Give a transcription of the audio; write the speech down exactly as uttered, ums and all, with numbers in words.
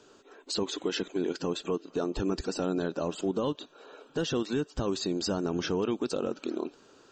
სოქს უკვე შექმნილი აქვს თავის პროდუქტი, ანუ თემატიკას არანაირად არ ზღუდავთ და შეუძლიათ თავისი მზა ნამუშევარი უკვე წარადგინონ.